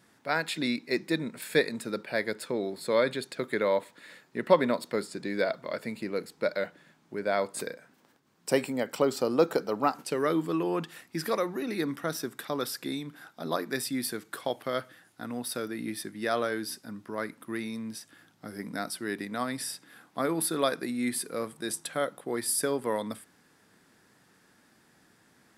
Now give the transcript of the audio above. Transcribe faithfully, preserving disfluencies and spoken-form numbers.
But actually it didn't fit into the peg at all, so I just took it off. You're probably not supposed to do that, but I think he looks better without it. Taking a closer look at the Raptor Overlord, he's got a really impressive colour scheme. I like this use of copper and also the use of yellows and bright greens. I think that's really nice. I also like the use of this turquoise silver on the